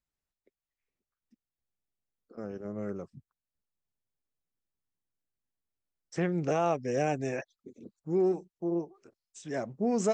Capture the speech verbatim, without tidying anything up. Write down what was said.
Aynen öyle. Şimdi abi yani bu bu ya bu